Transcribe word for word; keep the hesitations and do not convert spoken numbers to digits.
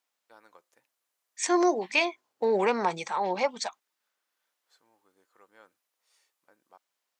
하는 거 어때? 스무고개? 오, 오랜만이다. 어, 해보자. 스무고개 그러면 만, 마,